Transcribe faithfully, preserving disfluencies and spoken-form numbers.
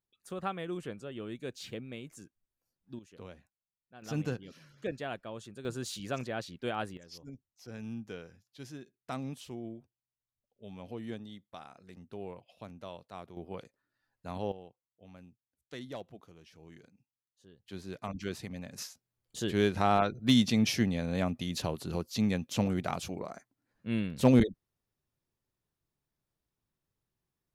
除了他没入选之外，有一个前美子入选，对，那真的更加的高兴，这个是喜上加喜，对阿 Z 来说，真的就是当初我们会愿意把林多尔换到大都会，然后我们非要不可的球员是就是 Andres Gimenez， 是就是他历经去年的那样低潮之后，今年终于打出来，嗯，终于。